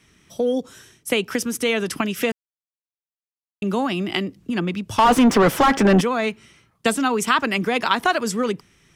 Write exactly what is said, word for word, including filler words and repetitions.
whole, say, Christmas Day or the twenty-fifth going and, you know, maybe pausing to reflect and enjoy doesn't always happen. And Greg, I thought it was really